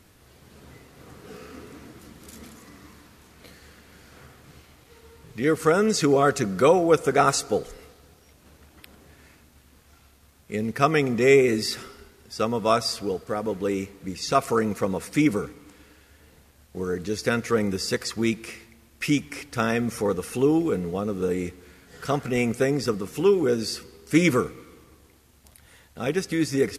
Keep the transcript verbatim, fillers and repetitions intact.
Dear friends who are to go with the gospel, in coming days, some of us will probably be suffering from a fever. We're just entering the six-week peak time for the flu, and one of the accompanying things of the flu is fever. Now, I just use the